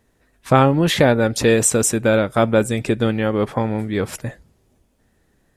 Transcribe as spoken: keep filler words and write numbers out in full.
فراموش کردم چه احساسی داره قبل از اینکه دنیا به پامون بیفته.